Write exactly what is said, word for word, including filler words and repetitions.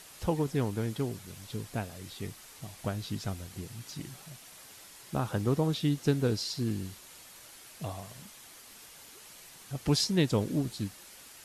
透过这种东西，就我们就带来一些啊关系上的连接。那很多东西真的是啊，它不是那种物质